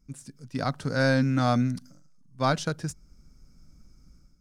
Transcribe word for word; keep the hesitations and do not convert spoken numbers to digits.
die aktuellen ähm, Wahlstatistiken